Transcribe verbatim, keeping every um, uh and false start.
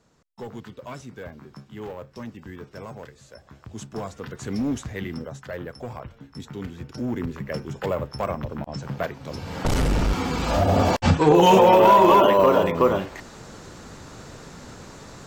kogutud asitõendid jõuavad tondipüüdjate laborisse, kus puhastatakse muust helimürast välja kohad, mis tundusid uurimise käigus olevat paranormaalset päritolu. Korralik, korralik, korralik.